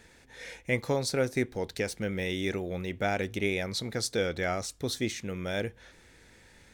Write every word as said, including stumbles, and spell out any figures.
En konservativ podcast med mig, Ronny Berggren, som kan stödjas på Swish-nummer